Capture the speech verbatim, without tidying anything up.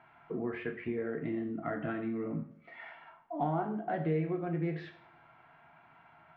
worship here in our dining room. On a day we're going to be